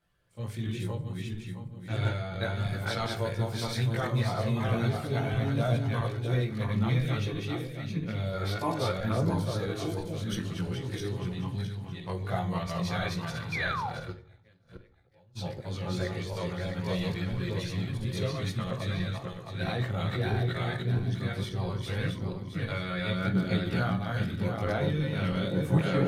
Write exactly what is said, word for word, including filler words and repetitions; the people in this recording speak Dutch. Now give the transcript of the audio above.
Van Philips van Philips van en samenvat wat is een kaart niet aan duizend twee met een nieuwe standaard en dan was dus ook camera's die zij zien als er een lek is dan meteen je binnen niet zo is de eigenaar ja dat is wel ja en ja die batterijen voetje